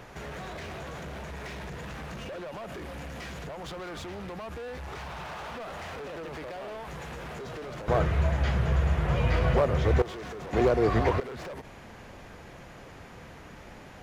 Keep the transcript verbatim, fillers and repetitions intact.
Vaya mate. Vamos a ver el segundo mate. No, este no está mal. Este no está mal. Bueno, nosotros entre comillas decimos que no está mal.